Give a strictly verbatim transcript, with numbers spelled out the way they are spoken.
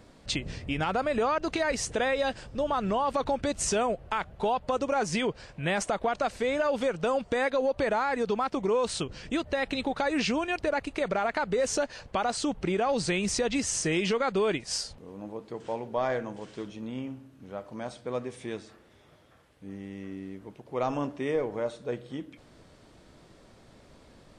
E nada melhor do que a estreia numa nova competição, a Copa do Brasil. Nesta quarta-feira, o Verdão pega o Operário do Mato Grosso e o técnico Caio Júnior terá que quebrar a cabeça para suprir a ausência de seis jogadores. Eu não vou ter o Paulo Baier, não vou ter o Dininho, já começo pela defesa. E vou procurar manter o resto da equipe.